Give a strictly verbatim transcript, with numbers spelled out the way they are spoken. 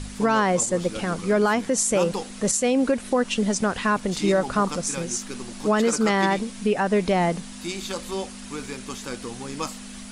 "Rise," said the Count. "Your life is safe. The same good fortune has not happened to your accomplices. One is mad, the other dead."